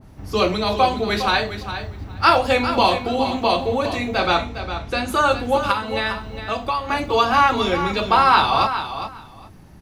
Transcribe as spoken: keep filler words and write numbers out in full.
ส่วนมึงเอากล้องกูไปใช้อ้าวโอเคมึงบอกกูมึงบอกกูว่าจริงแต่แบบเซนเซอร์กูว่าพังไงแล้วกล้องแม่งตัวห้าหมื่นมึงจะบ้าเหรอ